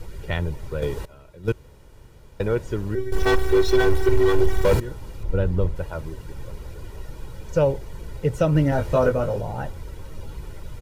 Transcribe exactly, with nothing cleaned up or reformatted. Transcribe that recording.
canon play. Uh, I know it's a really tough question I'm putting on the spot here, but I'd love to have your feedback. So it's something I've thought about a lot.